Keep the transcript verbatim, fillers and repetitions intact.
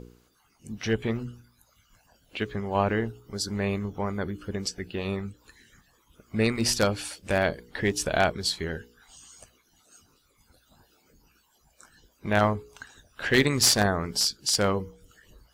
dripping. Dripping water was the main one that we put into the game. Mainly stuff that creates the atmosphere. Now, creating sounds. So,